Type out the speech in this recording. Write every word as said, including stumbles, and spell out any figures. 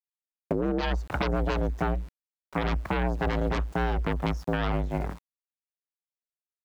L'immense prodigalité pour la cause de la liberté et accomplissement à mesure.